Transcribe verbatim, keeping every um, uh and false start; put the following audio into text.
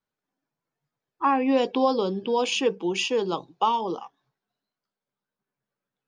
二月多伦多是不是冷爆了